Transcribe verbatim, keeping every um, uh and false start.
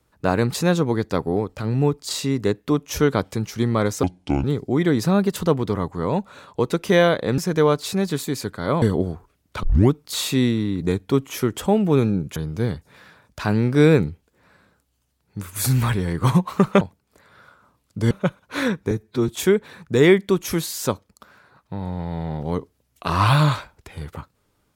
나름 친해져 보겠다고 당모치 넷도출 같은 줄임말을 썼더니 오히려 이상하게 쳐다보더라고요. 어떻게 해야 M세대와 친해질 수 있을까요? 네, 오, 당모치 넷도출 처음 보는 줄인데 당근 무슨 말이야 이거? 네, 넷도출 내일 또 출석 어, 어, 아 대박.